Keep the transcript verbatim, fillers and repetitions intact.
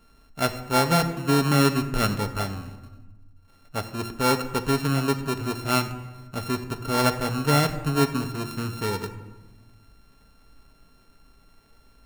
As Thomas drew near the tender hand, as he spoke sufficiently with his hand as if to call upon God to witness his sincerity.